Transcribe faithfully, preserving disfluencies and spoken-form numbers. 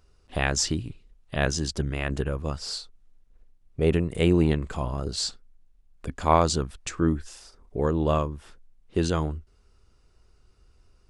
Has he, as is demanded of us, made an alien cause, the cause of truth or love, his own?